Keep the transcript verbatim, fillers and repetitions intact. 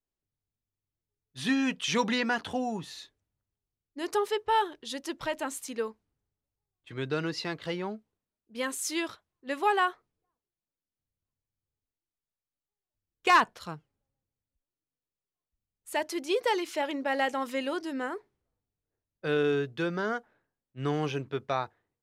Zut, j'ai oublié ma trousse. Ne t'en fais pas, je te prête un stylo. Tu me donnes aussi un crayon? Bien sûr, le voilà. quatre. Ça te dit d'aller faire une balade en vélo demain? Euh, demain? Non, je ne peux pas.